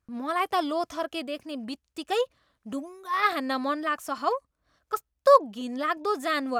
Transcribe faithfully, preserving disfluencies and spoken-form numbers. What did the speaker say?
मलाई त लोथर्के देख्ने बित्तिकै ढुङ्गा हान्न मन लाग्छ हौ। कस्तो घिनलाग्दो जानवर!